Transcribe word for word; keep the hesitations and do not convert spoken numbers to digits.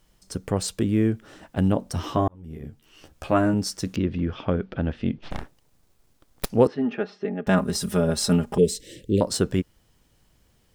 to prosper you and not to harm you, plans to give you hope and a future. What's interesting about this verse, and of course lots of people